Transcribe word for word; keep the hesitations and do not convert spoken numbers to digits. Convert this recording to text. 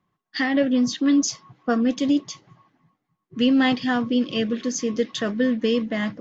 Had our instruments permitted it, we might have been able to see the trouble way back